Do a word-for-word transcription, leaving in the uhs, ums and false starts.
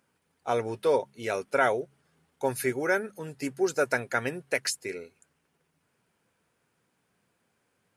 El botó i el trau configuren un tipus de tancament tèxtil.